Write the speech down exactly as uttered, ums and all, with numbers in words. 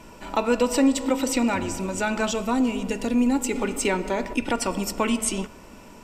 aby docenić profesjonalizm, zaangażowanie i determinację policjantek i pracownic policji.